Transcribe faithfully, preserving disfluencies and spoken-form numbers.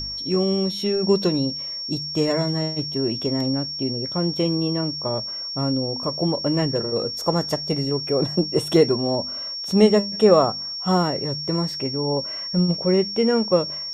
よん週ごとに行ってやらないといけないなっていうので、完全になんか、あの、囲ま、なんだろう、捕まっちゃってる状況なんですけれども、爪だけは、はい、やってますけど、でもこれってなんか、